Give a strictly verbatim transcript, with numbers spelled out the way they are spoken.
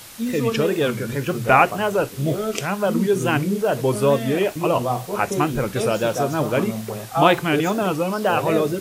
خیلیچا رو گرفت. خیلیچا بد نزد، محکم و روی زمین زد با زاویه، حالا حتما پنالتی صد درصد نبود ولی مایک منیان به نظر من در حال حاضر